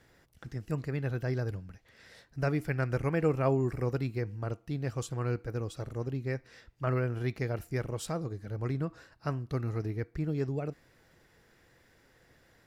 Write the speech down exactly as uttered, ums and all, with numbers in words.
Atención que viene retaíla de nombre. David Fernández Romero, Raúl Rodríguez Martínez, José Manuel Pedrosa Rodríguez, Manuel Enrique García Rosado, que Remolino, Antonio Rodríguez Pino y Eduardo